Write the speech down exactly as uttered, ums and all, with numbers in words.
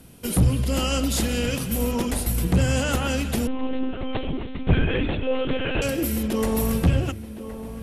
سلطان شيخ موس داعي